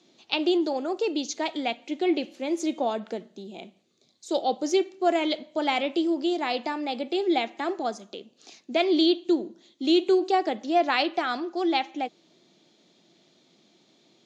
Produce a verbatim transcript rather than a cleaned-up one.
And in दोनों के बीच का इलेक्ट्रिकल डिफरेंस रिकॉर्ड करती है। सो ऑपोजिट पोलैरिटी होगी, right arm negative, left arm positive. Then lead to, lead to क्या करती है, राइट आर्म को लेफ्ट लेग